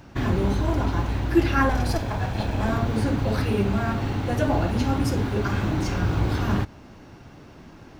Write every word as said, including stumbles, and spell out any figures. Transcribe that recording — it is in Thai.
โลคอลเหรอคะคือทานแล้วรู้สึกปกติมากรู้สึกโอเคมากแล้วจะบอกว่าที่ชอบที่สุดคืออาหารเช้าค่ะ